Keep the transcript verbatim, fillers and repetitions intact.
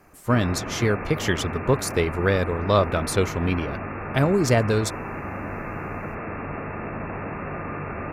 Friends share pictures of the books they've read or loved on social media. I always add those